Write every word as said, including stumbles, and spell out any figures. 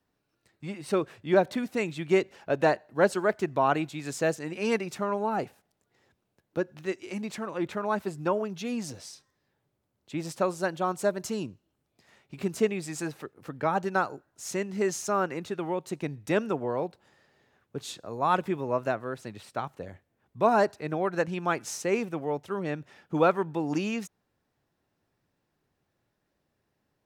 You, so you have two things. You get uh, that resurrected body, Jesus says, and, and eternal life. But the, and eternal, eternal life is knowing Jesus. Jesus tells us that in John seventeen. He continues, he says, for, for God did not send his Son into the world to condemn the world, which a lot of people love that verse, they just stop there. But in order that he might save the world through him, whoever believes